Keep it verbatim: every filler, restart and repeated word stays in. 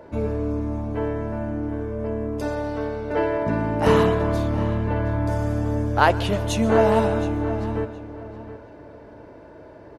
I kept you out.